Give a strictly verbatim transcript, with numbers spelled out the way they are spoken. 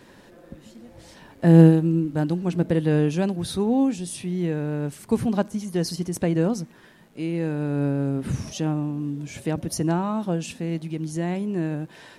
Euh, ben donc moi je m'appelle Joanne Rousseau, je suis euh, cofondatrice de la société Spiders et euh, j'ai un, je fais un peu de scénar, je fais du game design, euh,